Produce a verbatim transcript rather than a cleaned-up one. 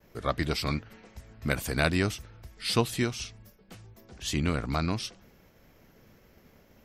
rápido son mercenarios, socios, sino hermanos,